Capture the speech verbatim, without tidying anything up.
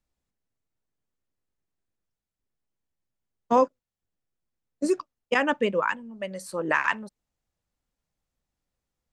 No, no sé, colombiana, peruana, no, venezolana.